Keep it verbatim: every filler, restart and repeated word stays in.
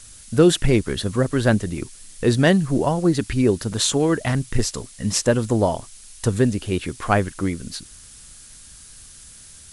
Those papers have represented you as men who always appeal to the sword and pistol instead of the law to vindicate your private grievances.